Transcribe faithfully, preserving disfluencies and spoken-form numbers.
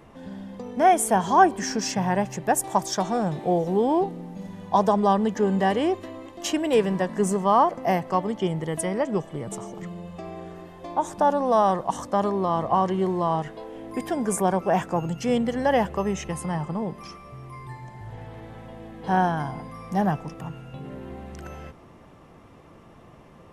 Nəysə, hay düşür şəhərə ki, bəs padşahın oğlu adamlarını göndərib, kimin evində qızı var, ayaqqabını geyindirəcəklər, yoxlayacaqlar. Axtarırlar, axtarırlar, arayırlar. Bütün qızlara bu ayaqqabını geyindirirlər, ayaqqabı heç kəsin ayağına olur. Hə, nənə qurban.